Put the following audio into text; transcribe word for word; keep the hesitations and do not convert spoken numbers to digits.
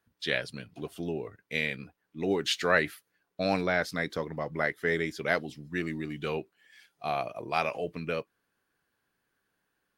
Jasmine LaFleur and Lord Strife on last night talking about Black Friday. So that was really, really dope. Uh, a lot of opened up